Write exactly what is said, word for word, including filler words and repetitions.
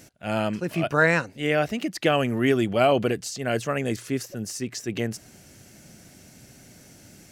Um, Cliffy I, Brown. Yeah, I think it's going really well, but it's, you know, it's running these fifth and sixth against